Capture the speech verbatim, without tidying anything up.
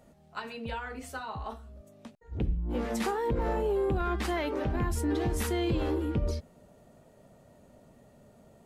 I mean, you already saw. If it's fine by you, I'll take the passenger seat.